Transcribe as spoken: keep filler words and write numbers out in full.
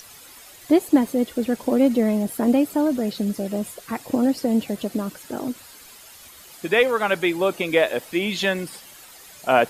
This message was recorded during a Sunday celebration service at Cornerstone Church of Knoxville. Today we're going to be looking at Ephesians uh,